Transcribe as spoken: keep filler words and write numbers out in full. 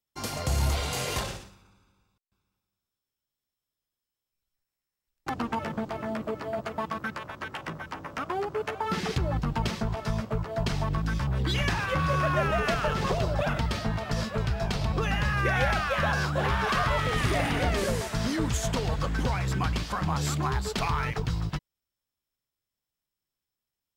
You stole the prize money from us last time.